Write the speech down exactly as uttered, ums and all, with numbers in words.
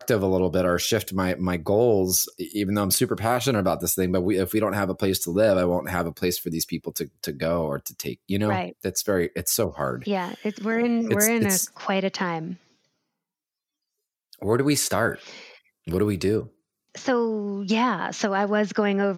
a little bit or shift my my goals, even though I'm super passionate about this thing. But we, if we don't have a place to live, I won't have a place for these people to to go or to take. You know, right. That's very. It's so hard. Yeah, it's, we're in it's, we're in a, quite a time. Where do we start? What do we do? So yeah, so I was going over